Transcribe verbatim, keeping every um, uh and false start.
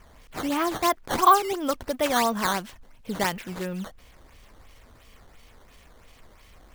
"He has that charming look that they all have," his aunt resumed.